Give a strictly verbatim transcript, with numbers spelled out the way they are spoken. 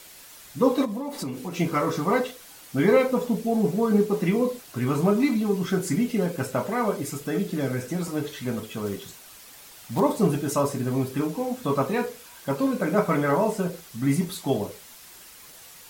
Доктор Бровцин, очень хороший врач, но, вероятно, в ту пору воин и патриот превозмогли в его душе целителя, костоправа и составителя растерзанных членов человечества. Бровцин записался рядовым стрелком в тот отряд, который тогда формировался вблизи Пскова.